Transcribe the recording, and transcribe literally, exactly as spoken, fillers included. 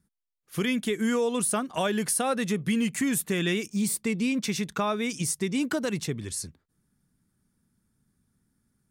Frink'e üye olursan aylık sadece bin iki yüz T L'ye istediğin çeşit kahveyi istediğin kadar içebilirsin.